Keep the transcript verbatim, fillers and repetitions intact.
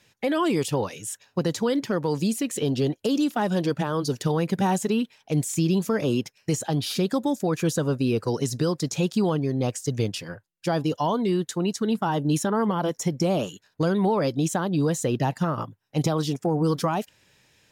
and all your toys. With a twin-turbo V six engine, eighty-five hundred pounds of towing capacity, and seating for eight, this unshakable fortress of a vehicle is built to take you on your next adventure. Drive the all-new twenty twenty-five Nissan Armada today. Learn more at Nissan U S A dot com. Intelligent four-wheel drive.